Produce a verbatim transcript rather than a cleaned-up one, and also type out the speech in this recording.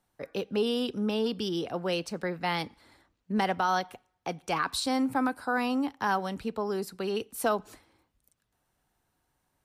It may, may be a way to prevent metabolic adaptation from occurring uh, when people lose weight. So